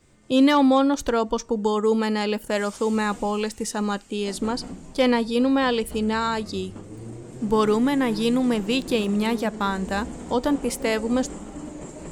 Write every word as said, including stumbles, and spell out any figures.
Είναι ο μόνος τρόπος που μπορούμε να ελευθερωθούμε από όλες τις αμαρτίες μας και να γίνουμε αληθινά Άγιοι. Μπορούμε να γίνουμε δίκαιοι μια για πάντα όταν πιστεύουμε